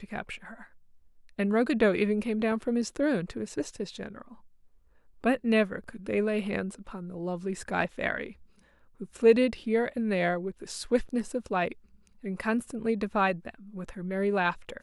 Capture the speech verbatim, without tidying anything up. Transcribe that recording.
to capture her, and Rokudo even came down from his throne to assist his general. But never could they lay hands upon the lovely Sky Fairy, who flitted here and there with the swiftness of light, and constantly defied them with her merry laughter